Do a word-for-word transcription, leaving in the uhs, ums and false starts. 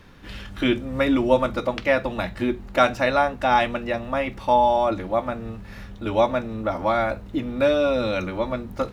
คือไม่รู้ว่ามันจะต้องแก้ตรงไหนคือการใช้ร่างกายมันยังไม่พอหรือว่ามันหรือว่ามันแบบว่าอินเนอร์หรือว่ามัน